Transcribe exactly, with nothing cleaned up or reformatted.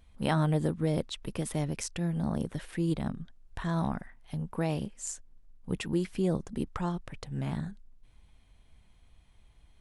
We honor the rich because they have externally the freedom, power, and grace which we feel to be proper to man.